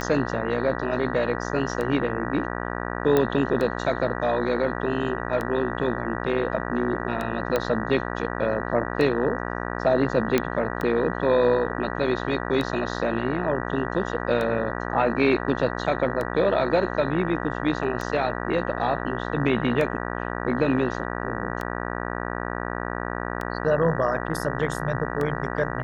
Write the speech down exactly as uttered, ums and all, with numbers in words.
Direction चाहिए। अगर तुम्हारी डायरेक्शन सही रहेगी तो तुम खुद अच्छा कर पाओगे। अगर तुम हर रोज दो घंटे अपनी अ, मतलब सब्जेक्ट पढ़ते हो, सारी सब्जेक्ट पढ़ते हो, तो मतलब इसमें कोई समस्या नहीं है और तुम कुछ अ, आगे कुछ अच्छा कर सकते हो। और अगर कभी भी कुछ भी समस्या आती है तो आप मुझसे बेझिझक एकदम मिल सकते हो। सर वो बाकी सब्जेक्ट्स में तो कोई दिक्कत